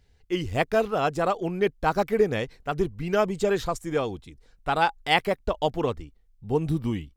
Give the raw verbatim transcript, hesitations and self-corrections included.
এই হ্যাকাররা যারা অন্যের টাকা কেড়ে নেয়, তাদের বিনা বিচারে শাস্তি দেওয়া উচিত। তারা এক একটা অপরাধী। বন্ধু দুই